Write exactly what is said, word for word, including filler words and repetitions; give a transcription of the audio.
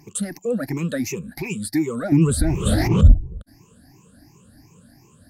Tip or recommendation: please do your own research.